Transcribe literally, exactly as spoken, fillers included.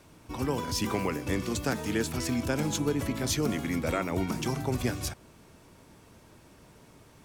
Color, así como elementos táctiles, facilitarán su verificación y brindarán aún mayor confianza.